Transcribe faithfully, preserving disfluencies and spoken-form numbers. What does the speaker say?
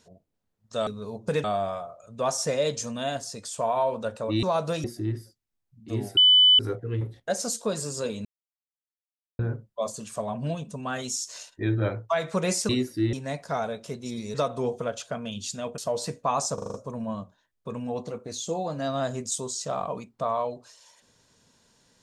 da- o pre- da- do assédio, né, sexual, daquela lado aí Isso, isso, do isso, exatamente. essas coisas aí, né? É, Gosto de falar muito, mas exato. vai por esse lado Isso, aí, isso, né, cara, aquele dador praticamente, né? O pessoal se passa por uma por uma outra pessoa, né, na rede social e tal.